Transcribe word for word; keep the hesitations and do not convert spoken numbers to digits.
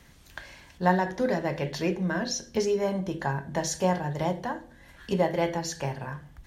La lectura d'aquests ritmes és idèntica d'esquerra a dreta i de dreta a esquerra.